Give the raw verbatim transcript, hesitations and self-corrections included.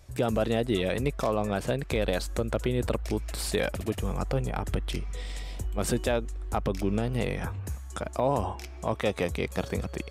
gambarnya aja ya. Ini kalau nggak salah ini kayak redstone tapi ini terputus ya, gue cuma nggak tahu ini apa cuy, maksudnya apa gunanya ya. Oh oke oke oke ngerti ngerti